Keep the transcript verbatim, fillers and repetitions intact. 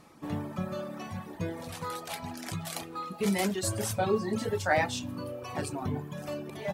You can then just dispose into the trash as normal.